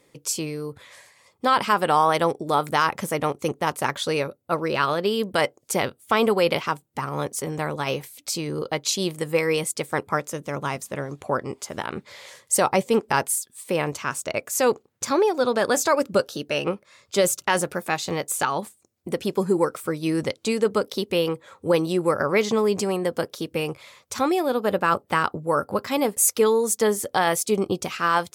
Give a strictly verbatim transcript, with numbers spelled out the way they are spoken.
to not have it all. I don't love that because I don't think that's actually a, a reality, but to find a way to have balance in their life to achieve the various different parts of their lives that are important to them. So I think that's fantastic. So tell me a little bit, let's start with bookkeeping, just as a profession itself. The people who work for you that do the bookkeeping, when you were originally doing the bookkeeping. Tell me a little bit about that work. What kind of skills does a student need to have